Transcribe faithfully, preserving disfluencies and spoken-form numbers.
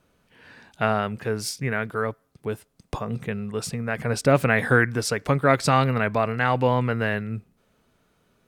Um, cause you know, I grew up with punk and listening to that kind of stuff. And I heard this like punk rock song and then I bought an album and then